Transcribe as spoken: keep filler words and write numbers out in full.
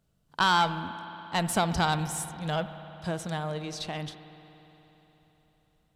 Um, and sometimes, you know, personalities change.